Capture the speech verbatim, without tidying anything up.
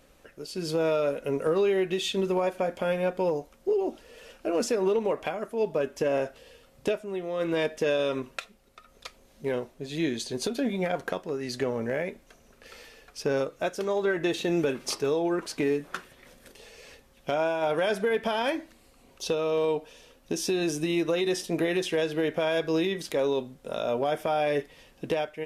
This is uh, an earlier edition of the Wi-Fi Pineapple. A little, I don't want to say a little more powerful, but uh, definitely one that um, you know, is used. And sometimes you can have a couple of these going, right? So that's an older edition, but it still works good. Uh, Raspberry Pi. So this is the latest and greatest Raspberry Pi, I believe. It's got a little uh, Wi-Fi adapter